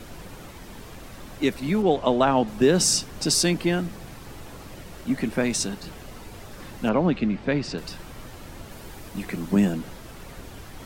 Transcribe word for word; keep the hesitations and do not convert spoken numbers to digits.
If you will allow this to sink in, you can face it. Not only can you face it, you can win.